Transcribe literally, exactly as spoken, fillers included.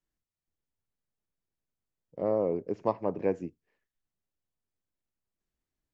اه، اسمه احمد غازي.